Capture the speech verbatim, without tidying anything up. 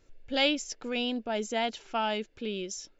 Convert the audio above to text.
Play Screen by Z five please.